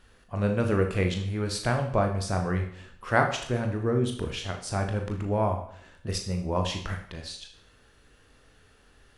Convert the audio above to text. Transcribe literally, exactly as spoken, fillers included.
On another occasion he was found by Miss Amory crouched behind a rose bush outside her boudoir, listening while she practiced.